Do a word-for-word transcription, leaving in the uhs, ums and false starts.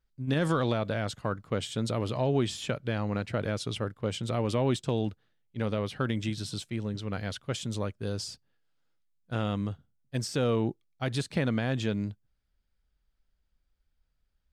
never allowed to ask hard questions. I was always shut down when I tried to ask those hard questions. I was always told, you know, that I was hurting Jesus's feelings when I asked questions like this. Um, and so I just can't imagine